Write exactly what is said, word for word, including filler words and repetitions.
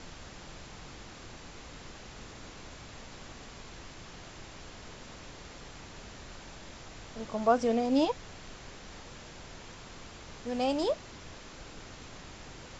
الجمباز يوناني يوناني